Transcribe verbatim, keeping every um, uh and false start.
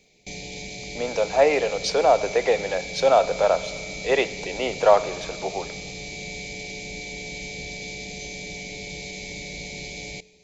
Mind on häirinud sõnade tegemine sõnade pärast, eriti nii traagilisel puhul.